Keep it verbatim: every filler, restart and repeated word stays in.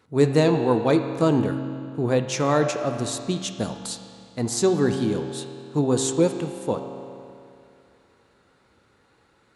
With them were White Thunder, who had charge of the speech belts, and Silverheels, who was swift of foot.